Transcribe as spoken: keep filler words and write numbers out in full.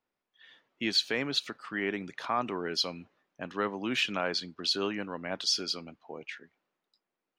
He is famous for creating the Condorism and revolutionizing Brazilian Romanticism and poetry.